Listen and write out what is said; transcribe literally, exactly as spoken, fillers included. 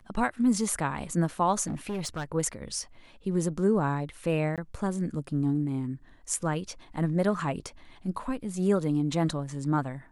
Apart from his disguise and the false and fierce black whiskers, he was a blue-eyed, fair, pleasant-looking young man, slight and of middle height, and quite as yielding and gentle as his mother.